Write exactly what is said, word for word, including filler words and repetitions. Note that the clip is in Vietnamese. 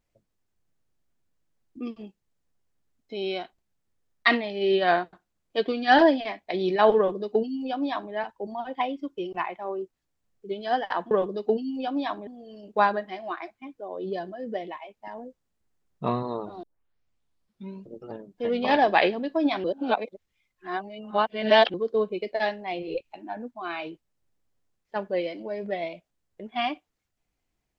Ừm, thì à, anh này thì à, theo tôi nhớ thôi nha, tại vì lâu rồi tôi cũng giống như ông vậy đó, cũng mới thấy xuất hiện lại thôi. Thì tôi nhớ là ông rồi tôi cũng giống như ông vậy, qua bên hải ngoại hát rồi giờ mới về lại sao ấy. Ờ, Ờ. Ừ. tức là Thì hải tôi nhớ ngoại. là vậy, không biết có nhầm nữa không rồi. À, nên nên lên của tôi thì cái tên này thì ảnh ở nước ngoài, xong rồi ảnh quay về ảnh hát.